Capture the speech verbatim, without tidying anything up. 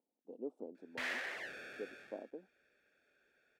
They're no friends of mine, said his father.